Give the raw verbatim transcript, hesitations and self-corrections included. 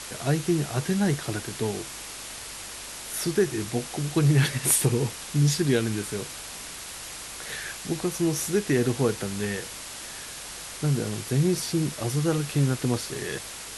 相手に当てない空手と、素手でボッコボコになるやつとに種類あるんですよ。僕はその素手でやる方やったんで、なんであの全身あざだらけになってまして、